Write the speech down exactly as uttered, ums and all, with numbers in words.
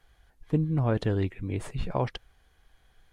Finden heute regelmäßig Ausstellungen